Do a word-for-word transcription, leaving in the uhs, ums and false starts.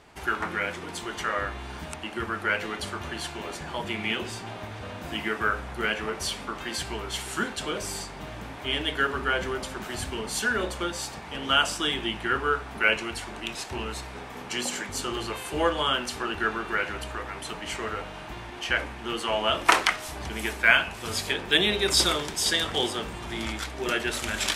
Gerber Graduates, which are the Gerber Graduates for Preschoolers Healthy Meals, the Gerber Graduates for Preschoolers Fruit Twists, and the Gerber Graduates for Preschoolers Cereal Twist, and lastly the Gerber Graduates for Preschoolers Juice Treats. So those are four lines for the Gerber Graduates program, so be sure to check those all out. So you're going to get that, those kits. Then you're going to get some samples of the what I just mentioned.